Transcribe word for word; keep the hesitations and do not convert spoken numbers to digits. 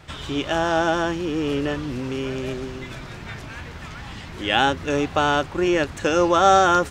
ที่อายนั้นมีอยากเอ่ยปากเรียกเธอว่า